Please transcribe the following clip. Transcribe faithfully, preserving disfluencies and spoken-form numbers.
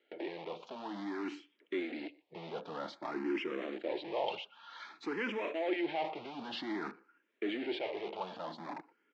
In the four years, eighty, and you get the rest. Five years, you're at one hundred thousand dollars. So here's what all you have to do this year, is you just have to hit twenty thousand dollars.